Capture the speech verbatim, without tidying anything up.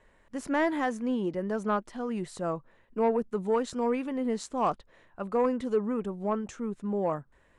This man has need, and does not tell you so, nor with the voice, nor even in his thought, of going to the root of one truth more.